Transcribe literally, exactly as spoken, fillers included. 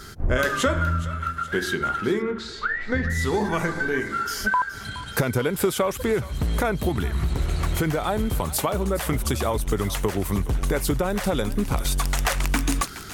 Action! Bisschen nach links, nicht so weit links. Kein Talent fürs Schauspiel? Kein Problem. Finde einen von zweihundertfünfzig Ausbildungsberufen, der zu deinen Talenten passt.